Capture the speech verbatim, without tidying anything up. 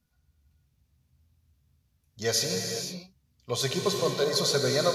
Y así, los equipos fronterizos se veían